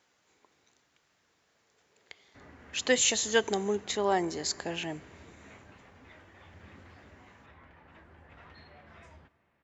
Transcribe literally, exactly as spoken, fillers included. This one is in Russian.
что сейчас идет на мультиландия скажи